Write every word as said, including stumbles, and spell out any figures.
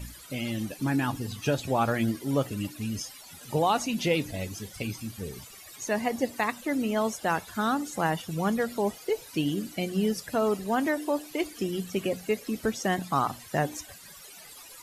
and my mouth is just watering looking at these glossy JPEGs of tasty food. So head to factormeals.com slash wonderful50 and use code wonderful fifty to get fifty percent off. That's